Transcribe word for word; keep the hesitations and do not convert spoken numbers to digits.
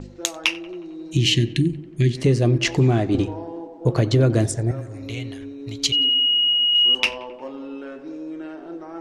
ishatu bagiteeza mu kikumi abiri okagye bagansana ena nikye